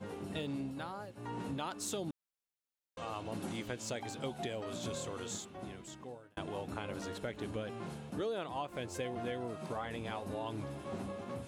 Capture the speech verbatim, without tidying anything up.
and not not so much um, on the defense side, because Oakdale was just sort of, you know, scoring at will, kind of as expected. But really on offense, they were they were grinding out long